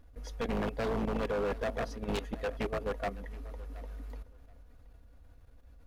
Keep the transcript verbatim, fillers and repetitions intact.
experimentado un número de etapas significativas de cambio.